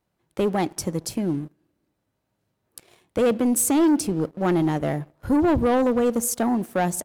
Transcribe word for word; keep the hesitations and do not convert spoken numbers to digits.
They went to the tomb. They had been saying to one another, "Who will roll away the stone for us